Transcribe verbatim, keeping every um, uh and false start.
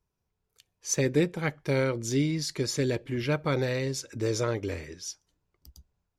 Ses détracteurs disent que c'est la plus japonaise des anglaises.